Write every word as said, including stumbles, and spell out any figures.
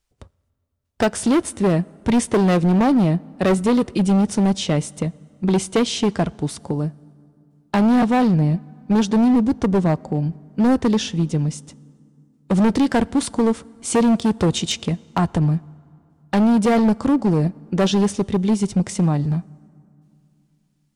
Как следствие, пристальное внимание разделит единицу на части, блестящие корпускулы. Они овальные, между ними будто бы вакуум, но это лишь видимость. Внутри корпускулов серенькие точечки, атомы. Они идеально круглые, даже если приблизить максимально.